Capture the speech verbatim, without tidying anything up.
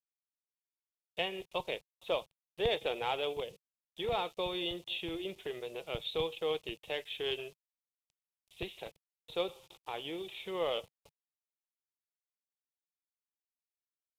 And okay, so there's another way. You are going to implement a social detection system. So are you sure